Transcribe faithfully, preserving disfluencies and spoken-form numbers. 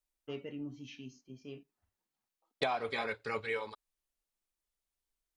per i musicisti, sì. Chiaro, chiaro, è proprio